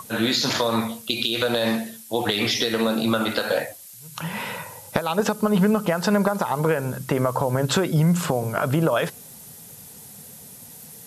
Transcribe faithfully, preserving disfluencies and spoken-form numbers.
Analysen von gegebenen Problemstellungen immer mit dabei. Herr Landeshauptmann, ich würde noch gern zu einem ganz anderen Thema kommen, zur Impfung. Wie läuft